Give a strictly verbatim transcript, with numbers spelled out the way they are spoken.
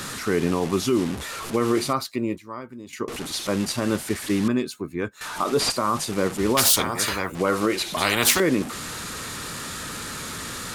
training over Zoom, whether it's asking your driving instructor to spend ten or fifteen minutes with you at the start of every lesson, whether it's buying a training